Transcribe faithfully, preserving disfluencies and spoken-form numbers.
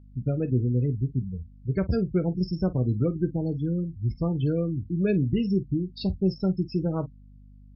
qui permettent de générer beaucoup de blocs. Donc après, vous pouvez remplacer ça par des blocs de palladium, du findium, ou même des épées, chaque cinq, et cetera.